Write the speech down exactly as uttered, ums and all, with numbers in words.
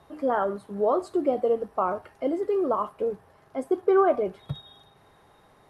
The clowns waltzed together in the park, eliciting laughter as they pirouetted.